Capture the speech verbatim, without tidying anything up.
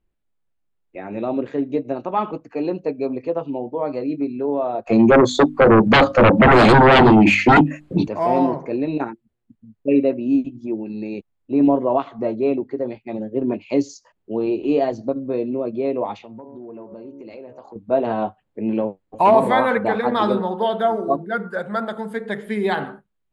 يعني الامر خير جدا. طبعا كنت كلمتك قبل كده في موضوع قريب اللي هو كان جاله السكر والضغط، ربنا يعينه يعني مش فيه، انت فاهم، اه. واتكلمنا عن ازاي ده بيجي، وان ليه مره واحده جاله كده احنا من غير ما نحس، وايه اسباب ان هو جاله، عشان برضه لو بقيه العيله تاخد بالها ان لو في اه مره فعلا واحده اتكلمنا حد عن جاله الموضوع ده، وبجد اتمنى اكون فدتك فيه يعني.